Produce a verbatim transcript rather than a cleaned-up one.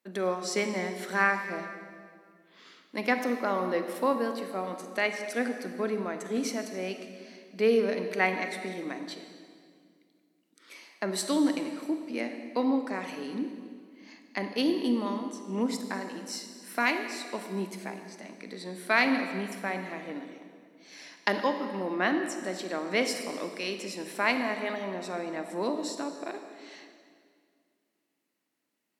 door zinnen, vragen. En ik heb er ook wel een leuk voorbeeldje van, want een tijdje terug op de Body Mind Reset Week deden we een klein experimentje. En we stonden in een groepje om elkaar heen en één iemand moest aan iets fijns of niet fijns denken. Dus een fijne of niet fijne herinnering. En op het moment dat je dan wist van oké, okay, het is een fijne herinnering, dan zou je naar voren stappen.